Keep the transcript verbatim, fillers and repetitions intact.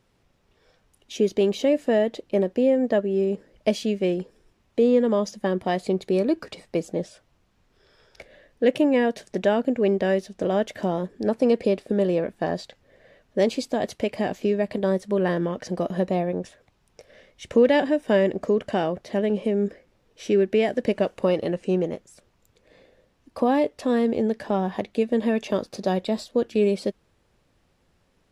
She was being chauffeured in a B M W S U V. Being a master vampire seemed to be a lucrative business. Looking out of the darkened windows of the large car, nothing appeared familiar at first. But then she started to pick out a few recognisable landmarks and got her bearings. She pulled out her phone and called Carl, telling him she would be at the pickup point in a few minutes. The quiet time in the car had given her a chance to digest what Julius had